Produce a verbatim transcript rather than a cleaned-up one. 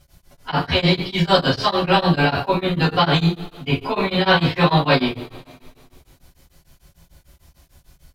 Après l'épisode sanglant de la Commune de Paris, des communards y furent envoyés.